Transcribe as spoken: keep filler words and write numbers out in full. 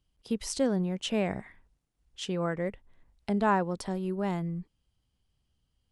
"Keep still in your chair," she ordered, "and I will tell you when."